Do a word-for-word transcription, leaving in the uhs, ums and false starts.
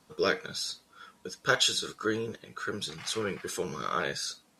blackness, with patches of green and crimson swimming before my eyes.